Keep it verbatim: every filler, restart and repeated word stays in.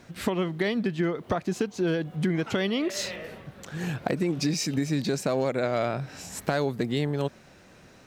For the game, did you practice it uh, during the trainings? I think this, this is just our uh, style of the game, you know.